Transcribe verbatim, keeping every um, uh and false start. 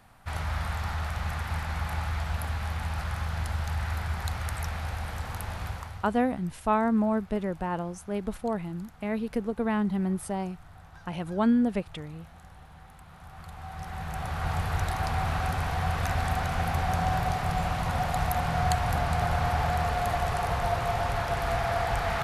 Other and far more bitter battles lay before him ere he could look around him and say, "I have won the victory."